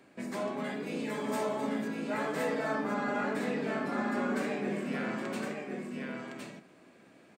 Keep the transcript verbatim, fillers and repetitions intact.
Como el mío, ya me llama, me llama, veneciano, veneciano.